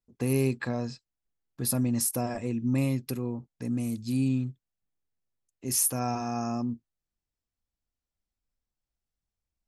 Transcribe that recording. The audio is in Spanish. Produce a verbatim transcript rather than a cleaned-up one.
bibliotecas, pues también está el metro de Medellín, está